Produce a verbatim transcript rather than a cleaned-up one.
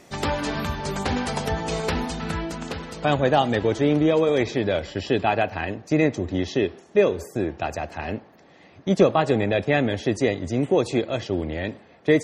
欢迎回到美国之音 V O A 卫视的时事大家谈，今天的主题是六四大家谈。一九八九年的天安门事件已经过去二十五年，这一